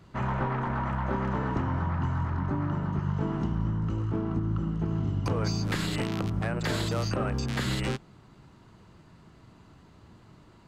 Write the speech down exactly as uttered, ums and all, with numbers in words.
Push me and just touch me.